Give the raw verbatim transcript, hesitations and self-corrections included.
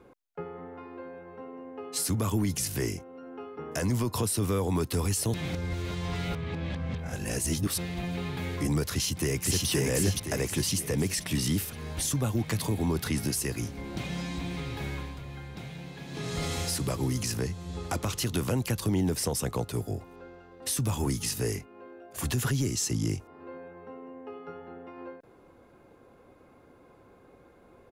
Subaru X V, un nouveau crossover au moteur essence. Une motricité exceptionnelle avec le système exclusif Subaru quatre roues motrices de série. Subaru X V à partir de vingt-quatre mille neuf cent cinquante euros. Subaru X V, vous devriez essayer.